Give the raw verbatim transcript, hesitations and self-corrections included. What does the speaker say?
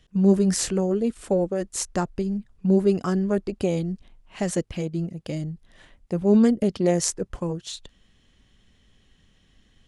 moving slowly forward, stopping, moving onward again, hesitating again. The woman at last approached.